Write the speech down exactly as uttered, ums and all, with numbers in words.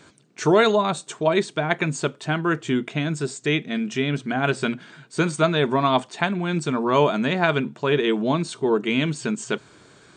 Troy lost twice back in September to Kansas State and James Madison. Since then, they've run off ten wins in a row, and they haven't played a one-score game since September.